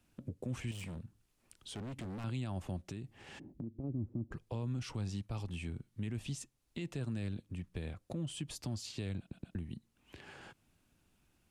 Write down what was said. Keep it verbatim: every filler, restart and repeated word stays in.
ou confusion. Celui que Marie a enfanté n'est pas un simple homme choisi par Dieu, mais le Fils éternel du Père, consubstantiel à lui.